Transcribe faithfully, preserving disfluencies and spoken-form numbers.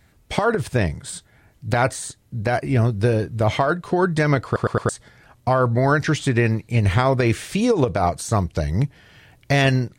part of things. That's that, you know, the, the hardcore Democrats are more interested in, in how they feel about something. And